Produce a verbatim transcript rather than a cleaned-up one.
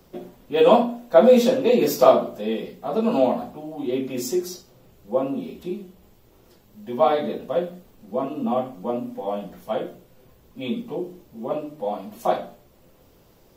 ಏನೋ ಕಮಿಷನ್ಗೆ ಎಷ್ಟಾಗುತ್ತೆ ಅದನ್ನು ನೋಡೋಣ. Two eighty six one eighty divided by one not one point five into one point five